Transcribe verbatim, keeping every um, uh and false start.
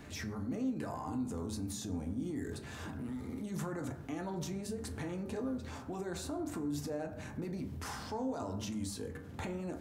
She remained on those ensuing years. You've heard of analgesics, painkillers? Well, there are some foods that may be proalgesic, pain